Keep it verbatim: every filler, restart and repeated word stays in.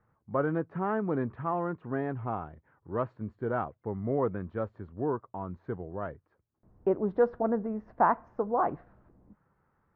But in a time when intolerance ran high, Rustin stood out for more than just his work on civil rights. It was just one of these facts of life.